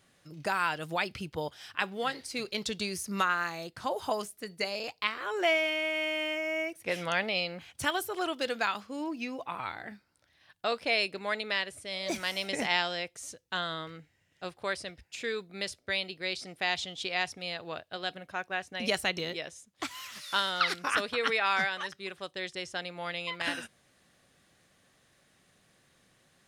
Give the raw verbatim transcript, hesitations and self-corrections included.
god of white people, I want to introduce my co-host today, Alex. Good morning. Tell us a little bit about who you are. Okay. Good morning, Madison. My name is Alex. Um, of course, in true Miss Brandy Grayson fashion, she asked me at what, eleven o'clock last night? Yes, I did. Yes. Um, so here we are on this beautiful Thursday, sunny morning in Madison.